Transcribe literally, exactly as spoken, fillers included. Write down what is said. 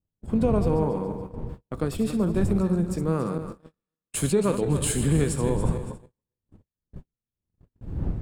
혼자라서 약간 심심한데 생각은 했지만 주제가 너무 중요해서